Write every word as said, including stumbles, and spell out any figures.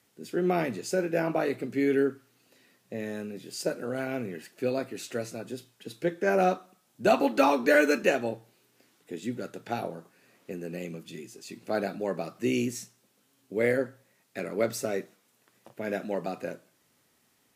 Just remind you, set it down by your computer, and as you're sitting around and you feel like you're stressing out, just, just pick that up. Double dog dare the devil, because you've got the power in the name of Jesus. You can find out more about these, where? At our website. Find out more about that